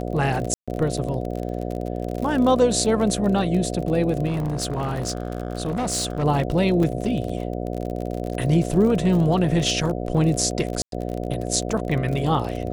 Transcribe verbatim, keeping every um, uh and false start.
lads, Percival. My mother's servants were not used to play with me in this wise, so thus will I play with thee. And he threw at him one of his sharp-pointed sticks, and it struck him in the eye, and